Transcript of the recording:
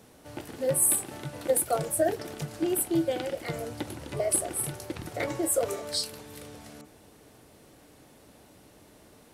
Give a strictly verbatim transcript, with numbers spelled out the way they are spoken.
this, this concert. Please be there and bless us. Thank you so much.